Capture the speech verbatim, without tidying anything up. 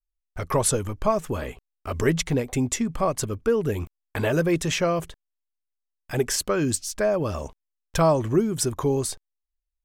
a crossover pathway, a bridge connecting two parts of a building, an elevator shaft, an exposed stairwell, tiled roofs, of course,